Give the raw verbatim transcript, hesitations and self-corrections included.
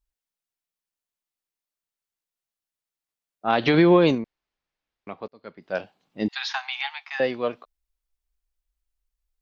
Ah, yo vivo en Guanajuato capital. Entonces San Miguel me queda igual.